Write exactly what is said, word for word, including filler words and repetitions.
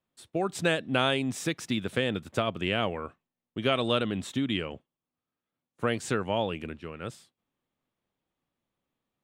Sportsnet nine sixty, The Fan at the top of the hour. We got to let him in studio. Frank Seravalli going to join us.